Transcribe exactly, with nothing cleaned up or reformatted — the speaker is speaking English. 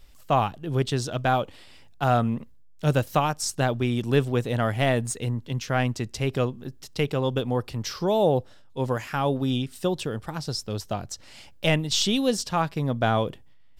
thought, which is about um, the thoughts that we live with in our heads, in, in trying to take a to take a little bit more control over how we filter and process those thoughts. And she was talking about